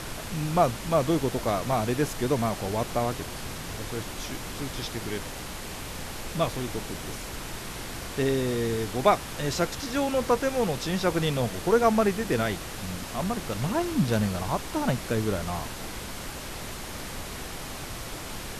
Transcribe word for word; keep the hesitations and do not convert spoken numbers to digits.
まあまあどういうことか、まああれですけど、まあこう終わったわけですよ。それ通知してくれる。まあそういうことです。えー、ごばん、えー、借地上の建物賃借人の方、これがあんまり出てない、うん、あんまりかないんじゃねえかな、あったかな、いっかいぐらいな。